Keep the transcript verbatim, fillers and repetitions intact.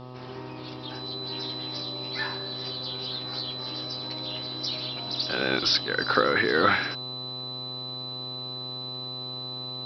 And then Scarecrow here.